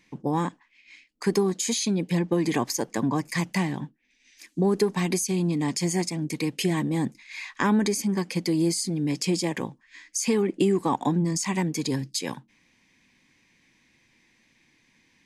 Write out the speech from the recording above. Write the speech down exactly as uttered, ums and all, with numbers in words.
보아 그도 출신이 별 볼 일 없었던 것 같아요. 모두 바리새인이나 제사장들에 비하면 아무리 생각해도 예수님의 제자로 세울 이유가 없는 사람들이었지요.